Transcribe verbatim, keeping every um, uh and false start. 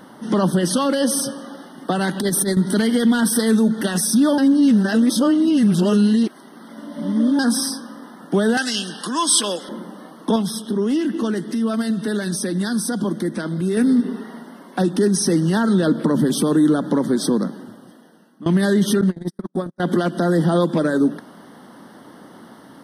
profesores para que se entregue más educación, más puedan incluso construir colectivamente la enseñanza, porque también hay que enseñarle al profesor y la profesora. No me ha dicho el ministro cuánta plata ha dejado para educar.